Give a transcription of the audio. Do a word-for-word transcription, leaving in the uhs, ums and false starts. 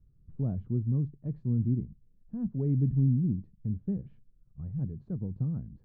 Flesh was most excellent eating, halfway between meat and fish. I had it several times.